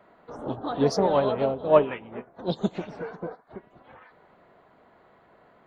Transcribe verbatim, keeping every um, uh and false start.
耶穌愛你啊，愛你嘅。